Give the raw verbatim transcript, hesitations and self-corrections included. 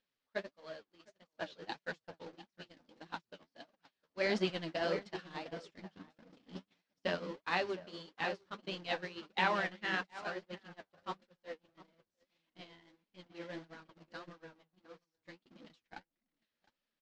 critical, at least, especially that first couple of weeks we didn't leave the hospital. So where is he going to go to hide his drinking from me? So I would be, I was pumping every hour and a half. I started waking up to pump for thirty minutes, and, and we were in the Ronald McDonald room, and he was drinking in his truck.